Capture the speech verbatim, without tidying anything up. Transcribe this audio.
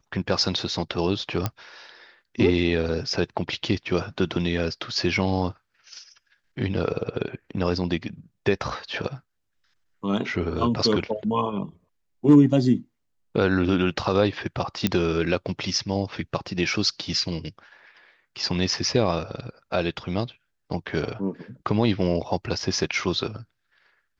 qu'une personne se sente heureuse, tu vois. Oui, Et euh, ça va être compliqué, tu vois, de donner à tous ces gens une, euh, une raison d'ex- d'être, tu vois. ouais. Je, Donc, parce que euh, pour moi, oui, oui, vas-y. euh, le, le travail fait partie de l'accomplissement, fait partie des choses qui sont, qui sont nécessaires à, à l'être humain. tu- Donc, euh, Mhm. comment ils vont remplacer cette chose? euh,